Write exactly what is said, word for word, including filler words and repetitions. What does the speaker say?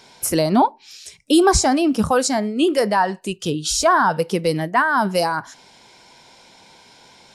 אצלנו. עם השנים, ככל שאני גדלתי כאישה וכבן אדם, וה...